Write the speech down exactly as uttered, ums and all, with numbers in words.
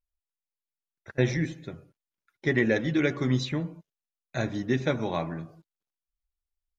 Très juste. Quel est l'avis de la commission ? Avis défavorable.